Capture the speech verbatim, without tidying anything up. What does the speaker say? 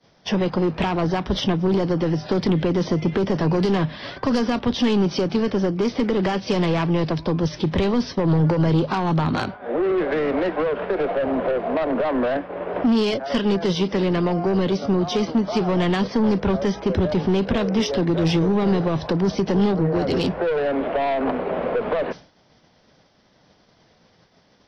Човекови права започна во илјада деветстотини педесет и пета година, кога започна иницијативата за десегрегација на јавниот автобуски превоз во Монгомери, Алабама. Ние, црните жители на Монгомери, сме учесници во ненасилни протести против неправди што ги доживуваме во автобусите многу години.